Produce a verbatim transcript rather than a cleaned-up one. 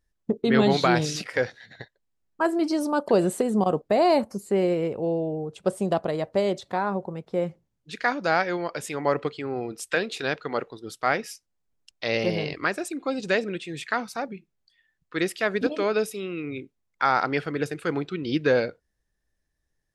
Meio Imagino. bombástica. Mas me diz uma coisa, vocês moram perto? Você, ou tipo assim, dá pra ir a pé, de carro? Como é que é? De carro dá, eu, assim, eu moro um pouquinho distante, né? Porque eu moro com os meus pais. É, Uhum. mas assim, coisa de dez minutinhos de carro, sabe? Por isso que a vida E, toda, assim, a, a minha família sempre foi muito unida.